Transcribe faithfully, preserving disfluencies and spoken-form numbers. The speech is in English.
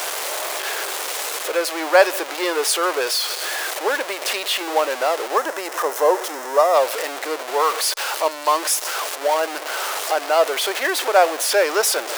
But as we read at the beginning of the service, we're to be teaching one another. We're to be provoking love and good works amongst one another. So here's what I would say. Listen,